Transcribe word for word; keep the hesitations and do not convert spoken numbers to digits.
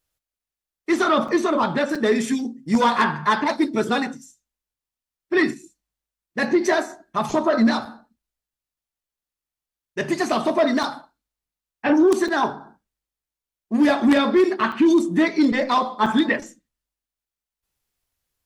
Instead of, instead of addressing the issue, you are ad attacking personalities. Please, the teachers have suffered enough. The teachers have suffered enough. And who say now? We are, we are being accused day in, day out as leaders.